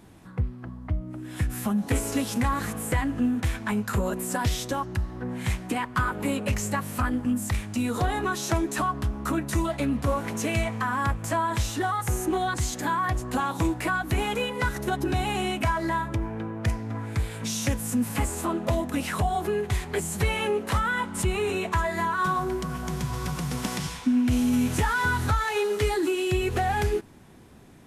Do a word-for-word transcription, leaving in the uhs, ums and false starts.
Von Bisslich nach Senden ein kurzer Stopp. Der A P X, da fanden's die Römer schon top. Kultur im Burgtheater, Schloss Moors strahlt Paruka weh, die Nacht wird mega lang. Schützenfest von Obrichhoven bis Wien, Partyalarm. Niederrhein, wir lieben